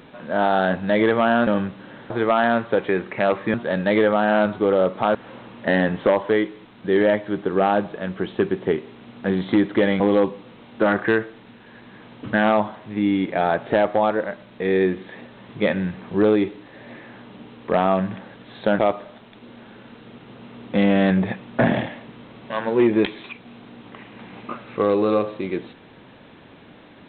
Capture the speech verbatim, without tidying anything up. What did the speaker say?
uh, negative ions from positive ions, such as calcium, and negative ions go to positive and sulfate. They react with the rods and precipitate. As you see, it's getting a little darker. Now the uh, tap water is getting really brown, starting up, and I'm gonna leave this for a little so you can